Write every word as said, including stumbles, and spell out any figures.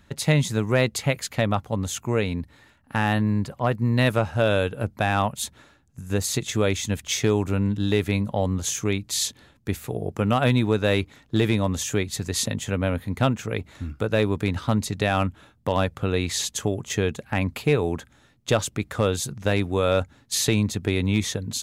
Attention, the red text came up on the screen, and I'd never heard about the situation of children living on the streets before. But not only were they living on the streets of this Central American country, mm. but they were being hunted down by police, tortured and killed just because they were seen to be a nuisance.